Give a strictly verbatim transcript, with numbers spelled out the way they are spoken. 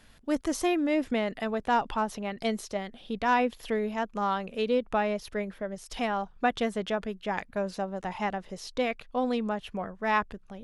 With the same movement and without pausing an instant, he dived through headlong, aided by a spring from his tail, much as a jumping jack goes over the head of his stick, only much more rapidly.